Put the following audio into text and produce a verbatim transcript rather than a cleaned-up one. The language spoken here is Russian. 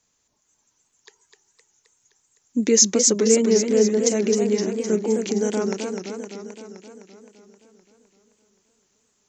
Без приспособления для натягивания прогулки на рамки.